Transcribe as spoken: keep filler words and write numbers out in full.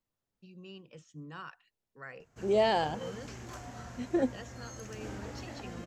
You mean it's not right? Yeah. Well, this that's not the way we're teaching 'em.